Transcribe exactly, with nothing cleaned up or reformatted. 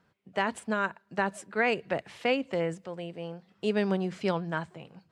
that's not, that's great, but faith is believing even when you feel nothing.